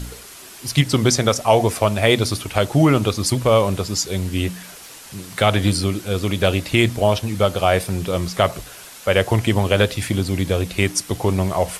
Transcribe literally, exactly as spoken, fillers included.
es gibt so ein bisschen das Auge von, hey, das ist total cool und das ist super und das ist irgendwie gerade die Solidarität branchenübergreifend. Es gab bei der Kundgebung relativ viele Solidaritätsbekundungen auch